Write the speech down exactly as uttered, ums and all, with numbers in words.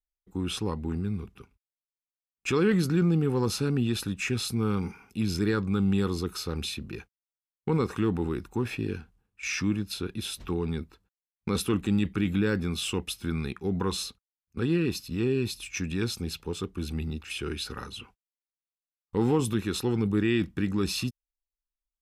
такую слабую минуту. Человек с длинными волосами, если честно, изрядно мерзок сам себе. Он отхлебывает кофе, щурится и стонет. Настолько непригляден собственный образ, но есть, есть чудесный способ изменить все и сразу. В воздухе словно бы реет пригласить